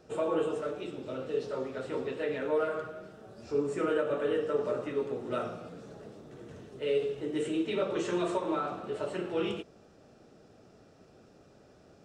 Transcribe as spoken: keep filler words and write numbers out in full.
Os favores do franquismo para ter esta ubicación que ten agora soluciona a papeleta o Partido Popular. En definitiva, pois é unha forma de facer política